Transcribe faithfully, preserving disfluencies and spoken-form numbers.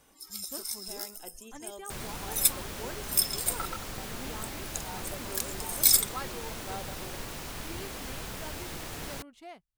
preparing a detailed જરૂર છે